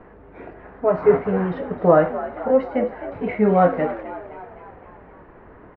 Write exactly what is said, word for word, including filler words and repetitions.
Once you finish, apply frosting if you like it.